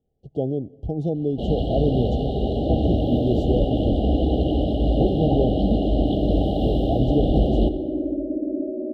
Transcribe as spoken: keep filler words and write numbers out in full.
국장은 평산네이처 아르에스 커피 이비에스와 함께합니다. 본 방송은 안지원